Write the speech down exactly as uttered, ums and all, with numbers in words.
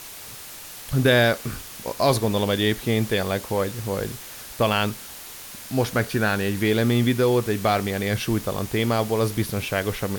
De azt gondolom egyébként tényleg, hogy, hogy talán most megcsinálni egy véleményvideót, egy bármilyen ilyen súlytalan témából, az biztonságosabb,